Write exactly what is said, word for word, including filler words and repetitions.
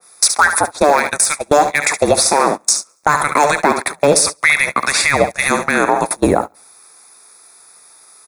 This grateful ploy ensued a long interval of silence, broken only by the convulsive beating of the heel of the young man on the floor.